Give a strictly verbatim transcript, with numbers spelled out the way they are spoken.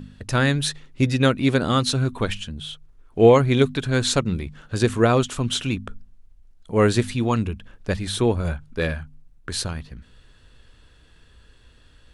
At times he did not even answer her questions, or he looked at her suddenly as if roused from sleep, or as if he wondered that he saw her there beside him.